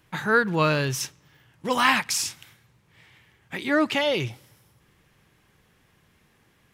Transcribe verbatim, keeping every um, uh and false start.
I heard was, relax. You're okay.